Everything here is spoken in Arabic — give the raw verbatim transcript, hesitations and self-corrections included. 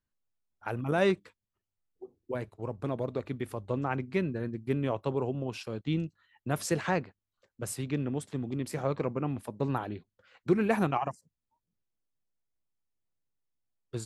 على الملائكه. وأك- وربنا برضو اكيد بيفضلنا عن الجن، لان الجن يعتبر هم والشياطين نفس الحاجه، بس في جن مسلم وجن مسيحي، ولكن ربنا مفضلنا عليهم. دول اللي احنا نعرفهم.